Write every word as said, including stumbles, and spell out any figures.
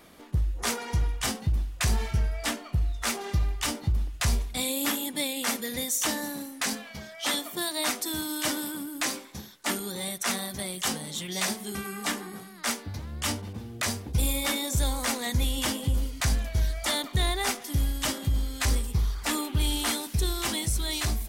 Hey baby, listen, je ferai tout pour être avec toi, je l'avoue. Is all I need. Da da da do. Oublions tout mais soyons